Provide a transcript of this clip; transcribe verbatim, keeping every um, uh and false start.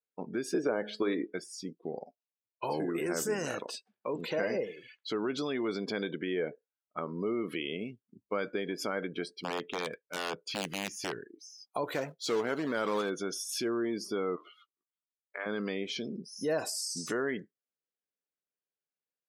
Well, this is actually a sequel. Oh, to is Heavy it? Metal. Okay. okay. So originally it was intended to be a, a movie, but they decided just to make it a T V series. Okay. So Heavy Metal is a series of animations. Yes. Very